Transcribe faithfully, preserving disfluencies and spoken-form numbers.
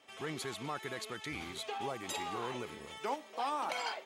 brings his market expertise right into your living room. Don't buy!